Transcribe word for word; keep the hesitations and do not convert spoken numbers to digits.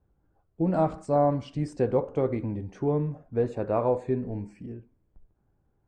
Unachtsam stieß der Doktor gegen den Turm, welcher daraufhin umfiel.